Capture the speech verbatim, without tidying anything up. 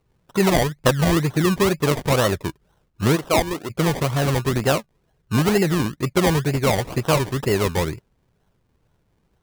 కుమార్ పద్నాలుగు ఫిలింఫేర్ పురస్కారాలకు, మూడు సార్లు ఉత్తమ సహాయ నటుడిగా, మిగిలినది ఉత్తమ నటుడిగా షికారుకు చేరబోయి.